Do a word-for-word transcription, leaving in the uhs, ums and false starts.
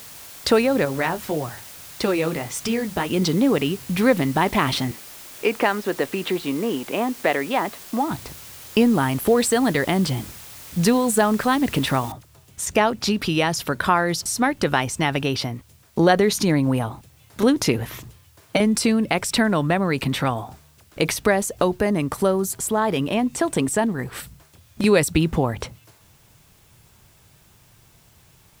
Toyota RAV four. Toyota, steered by ingenuity, driven by passion. It comes with the features you need and, better yet, want. Inline four-cylinder engine, dual-zone climate control, Scout G P S for cars' smart device navigation, leather steering wheel, Bluetooth, Entune external memory control, express open and close sliding and tilting sunroof, U S B port,